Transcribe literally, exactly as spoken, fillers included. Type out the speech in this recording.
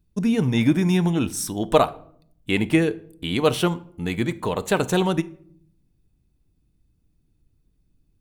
പുതിയ നികുതി നിയമങ്ങൾ സൂപ്പറാ. എനിക്ക് ഈ വർഷം നികുതി കുറച്ചടച്ചാൽ മതി.